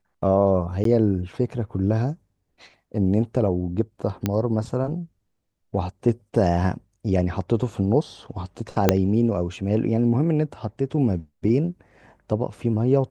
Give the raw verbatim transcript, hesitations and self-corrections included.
اه، هي الفكرة كلها ان انت لو جبت حمار مثلا وحطيت آه، يعني حطيته في النص وحطيت على يمينه او شماله، يعني المهم ان انت حطيته ما بين طبق فيه ميه